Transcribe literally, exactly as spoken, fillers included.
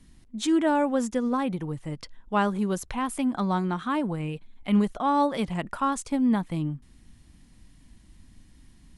Judar was delighted with it while he was passing along the highway, and withal it had cost him nothing.